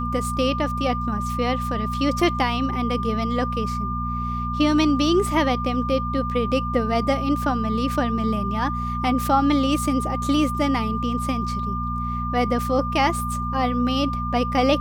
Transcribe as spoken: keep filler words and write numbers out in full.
the state of the atmosphere for a future time and a given location. Human beings have attempted to predict the weather informally for millennia and formally since at least the nineteenth century. Weather forecasts are made by collecting